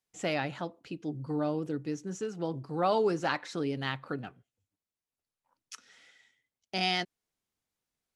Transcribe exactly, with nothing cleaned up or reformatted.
say I help people grow their businesses. Well, GROW is actually an acronym. And